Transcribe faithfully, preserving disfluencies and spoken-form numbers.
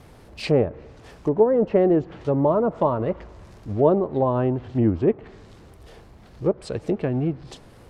chant. Gregorian chant is the monophonic, one-line music. Whoops, I think I need